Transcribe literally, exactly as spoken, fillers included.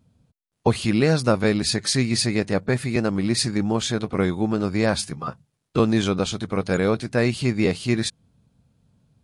Ο Χιλέας Νταβέλης εξήγησε γιατί απέφυγε να μιλήσει δημόσια το προηγούμενο διάστημα, τονίζοντας ότι προτεραιότητα είχε η διαχείριση